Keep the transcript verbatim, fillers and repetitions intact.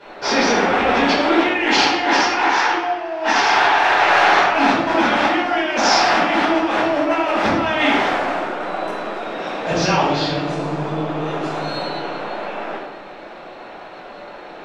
It's out.